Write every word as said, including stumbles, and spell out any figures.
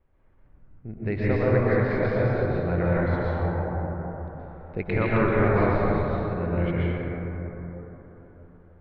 They celebrate successes, no matter how small. They count their losses and then there's